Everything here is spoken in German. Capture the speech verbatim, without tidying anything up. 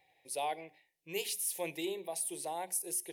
sagen, nichts von dem, was du sagst, ist